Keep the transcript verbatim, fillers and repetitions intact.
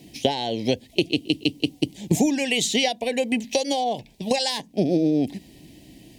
sage. Vous le laissez après le bip sonore. Voilà.